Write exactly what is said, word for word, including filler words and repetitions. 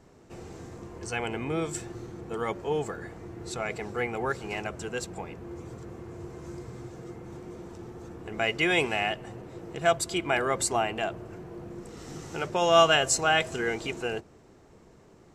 is I'm going to move the rope over so I can bring the working end up to this point. And by doing that, it helps keep my ropes lined up. I'm going to pull all that slack through and keep the